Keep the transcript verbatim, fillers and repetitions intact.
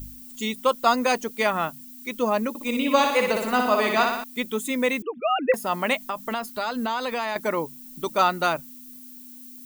ਇਸ ਚੀਜ਼ ਤੋਂ ਤੰਗ ਆ ਚੁੱਕਿਆ ਹਾਂ ਕਿ ਤੁਹਾਨੂੰ ਕਿੰਨੀ ਵਾਰ ਇਹ ਦੱਸਣਾ ਪਵੇਗਾ ਕਿ ਤੁਸੀਂ ਮੇਰੀ ਦੁਕਾਨ ਦੇ ਸਾਹਮਣੇ ਆਪਣਾ ਸਟਾਲ ਨਾ ਲਗਾਇਆ ਕਰੋ। ਦੁਕਾਨਦਾਰ